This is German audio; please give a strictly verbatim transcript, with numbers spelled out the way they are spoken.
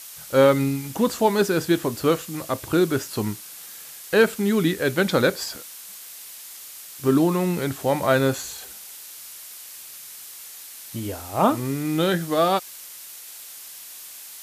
Ähm, Kurzform ist, es wird vom zwölften April bis zum elften Juli Adventure Labs Belohnungen in Form eines... Ja? Nicht wahr?